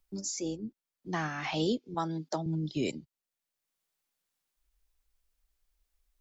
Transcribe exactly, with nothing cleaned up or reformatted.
閃拿起運動員